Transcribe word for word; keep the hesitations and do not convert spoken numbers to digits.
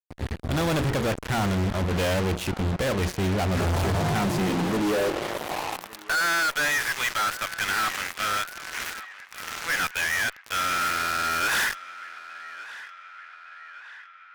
And I want to pick up that cannon over there, which you can barely see. I don't know if you can't see it in the video. Uh, basically bad stuff's gonna happen, but we're not there yet. Uh...